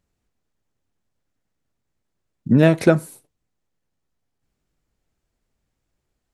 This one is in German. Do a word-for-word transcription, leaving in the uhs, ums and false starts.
Ja, klar.